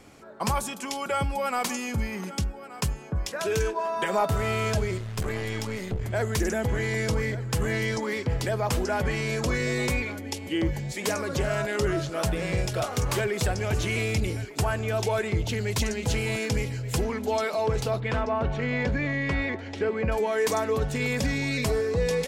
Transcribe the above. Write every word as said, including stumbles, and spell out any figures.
I must see two them wanna be with. Yeah, them a pre-we, pre-we. Every day them pre-we, pre-we. Never could I be we. Yeah, see I'm a generational thinker. Girl, I'm your genie. One your body, chimmy, chimmy, chimmy. Fool boy always talking about T V. So we no worry about no T V. Yeah.